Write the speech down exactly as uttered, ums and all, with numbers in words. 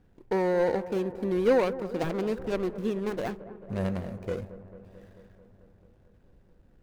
och åka in till New York och sådär. Men nu skulle de inte hinna det. Nej, nej, okej. Okay.